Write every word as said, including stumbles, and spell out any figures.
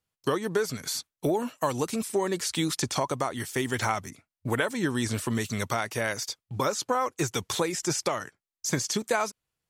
grow your business, or are looking for an excuse to talk about your favorite hobby. Whatever your reason for making a podcast, Buzzsprout is the place to start. Since two thousand